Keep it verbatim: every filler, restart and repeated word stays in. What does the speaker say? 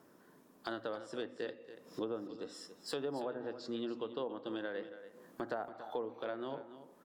あなたはすべてご存知です。それでも私たちに祈ることを求められ、また心からの